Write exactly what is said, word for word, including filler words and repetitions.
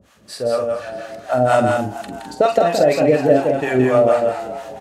So um, sometimes I can get them to uh,